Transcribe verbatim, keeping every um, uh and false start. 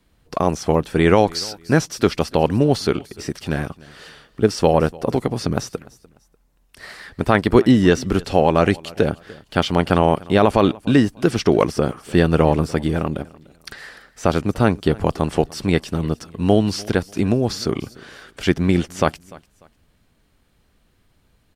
ansvaret för Iraks näst största stad Mosul i sitt knä blev svaret att åka på semester. Med tanke på I S brutala rykte kanske man kan ha i alla fall lite förståelse för generalens agerande. Särskilt med tanke på att han fått smeknamnet Monstret i Mosul för sitt milt sagt